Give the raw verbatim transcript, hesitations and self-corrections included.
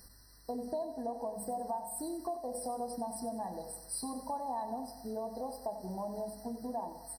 El templo conserva cinco tesoros nacionales surcoreanos y otros patrimonios culturales.